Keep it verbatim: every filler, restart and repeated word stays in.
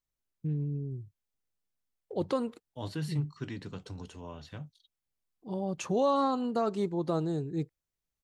음, 어떤, 어쌔신 음, 크리드 같은 거 좋아하세요? 어, 좋아한다기보다는,